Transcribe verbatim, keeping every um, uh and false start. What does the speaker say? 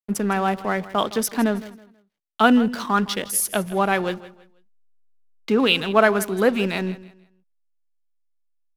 in my life where I felt just kind of unconscious of what I was doing and what I was living, and